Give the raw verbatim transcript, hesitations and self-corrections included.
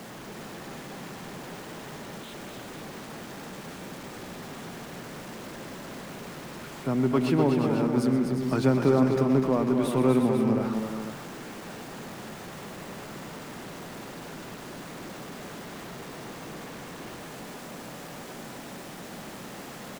Ben bir bakayım olayım ya. Bizim ajantadan bir tanıdık vardı. Bir sorarım onlara.